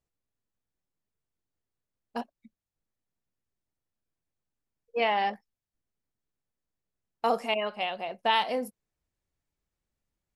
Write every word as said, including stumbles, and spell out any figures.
Uh, yeah. Okay, okay, okay. That is